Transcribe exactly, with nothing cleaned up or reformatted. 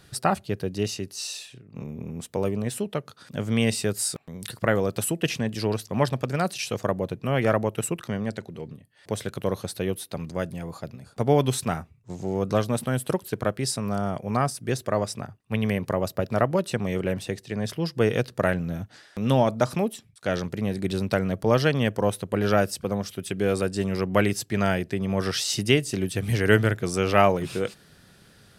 ставки. Это десять с половиной суток в месяц. Как правило, это суточное дежурство. Можно по двенадцать часов работать, но я работаю сутками, мне так удобнее. После которых остается там два дня выходных. По поводу сна. В должностной инструкции прописано у нас без права сна. Мы не имеем права спать на работе, мы являемся экстренной службой, это правильно. Но отдохнуть, скажем, принять горизонтальное положение, просто полежать, потому что у тебя за день уже болит спина, и ты не можешь сидеть, или у тебя межреберка зажала, и ты...